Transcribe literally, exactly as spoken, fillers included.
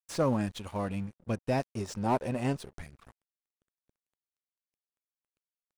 So, answered Harding, but that is not an answer, Pencroft.